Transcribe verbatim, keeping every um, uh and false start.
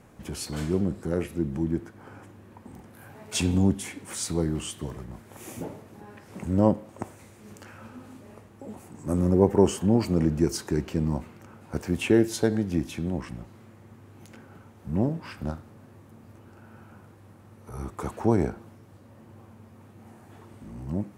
о своем, и каждый будет тянуть в свою сторону. Но на вопрос, нужно ли детское кино, отвечают сами дети: нужно. Нужно. Какое? Ну,